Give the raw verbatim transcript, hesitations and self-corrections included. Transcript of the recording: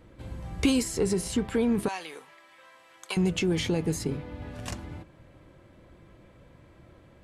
Peace is a supreme value in the Jewish legacy.